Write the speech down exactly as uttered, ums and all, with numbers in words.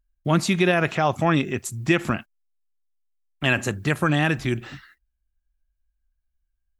Once you get out of California, it's different. And it's a different attitude.